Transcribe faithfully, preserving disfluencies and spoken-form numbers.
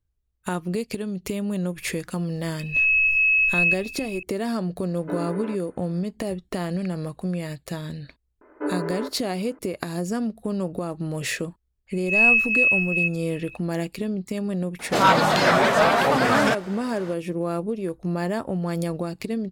ahabwa kilomita emwe n'obucweka munaana. Agaruke aheetere aha mukono gwa buryo omu mita bitaano na makumi ataano. Agaruke ahete ahaza mukono gwa bumosho reero avuge omu runyiriri kumara kilomita emwe n'obucweka. Aguma aha rubaju rwa buryo kumara omwanya gwa kilomita